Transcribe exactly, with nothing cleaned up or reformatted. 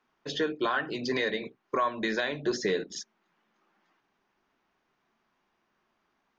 Industrial plant engineering from design to sales.